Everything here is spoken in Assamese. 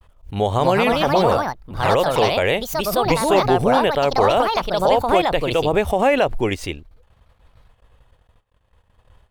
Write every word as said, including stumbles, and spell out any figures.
মহামাৰীৰ সময়ত ভাৰত চৰকাৰে বিশ্বৰ বহু নেতাৰ পৰা অপ্ৰত্যাশিতভাৱে সহায় লাভ কৰিছিল।